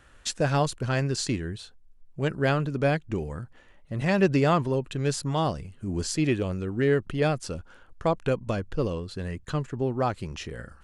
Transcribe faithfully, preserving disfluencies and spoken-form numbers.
the house behind the cedars, went round to the back door, and handed the envelope to Miss Molly, who was seated on the rear piazza, propped up by pillows in a comfortable rocking chair.